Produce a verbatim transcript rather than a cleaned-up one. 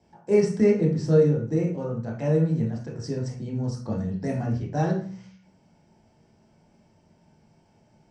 este episodio de Odonto Academy y en esta ocasión seguimos con el tema digital.